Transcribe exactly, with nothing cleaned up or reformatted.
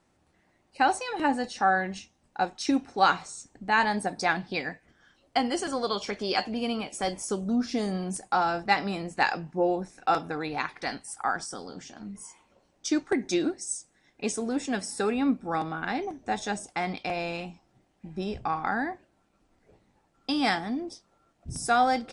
Calcium has a charge of two plus. That ends up down here. And this is a little tricky. At the beginning it said solutions of, that means that both of the reactants are solutions. To produce a solution of sodium bromide, that's just N A B R, and solid